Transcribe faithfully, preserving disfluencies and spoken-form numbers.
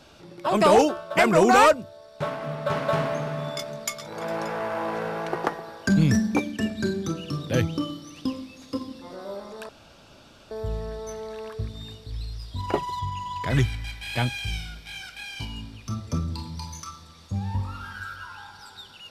Ông, ông chủ, chủ đem rượu đến, đến. Ừ. Đây. Cạn đi, cạn.